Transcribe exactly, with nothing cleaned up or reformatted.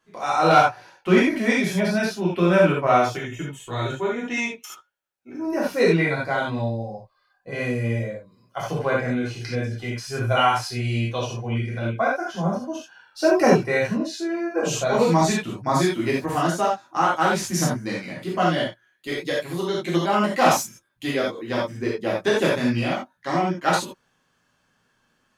Αλλά το είπε και ο ίδιος σε μια συνέντευξη που τον έβλεπα στο YouTube της προάλλες, που έλεγε ότι δεν με ενδιαφέρει, λέει, να κάνω ε, αυτό που έκανε ο Heath Ledger και ξεδράσει τόσο πολύ κτλ. Εντάξει, ο άνθρωπος, σαν καλλιτέχνης, ε, δεν το κάνει. Μαζί του, μαζί του, γιατί προφανέστα άλλοι στήσαν την ταινία και είπανε, και, και, και, το, και το κάνανε cast. Και για, για, για, για τέτοια ταινία κάνανε cast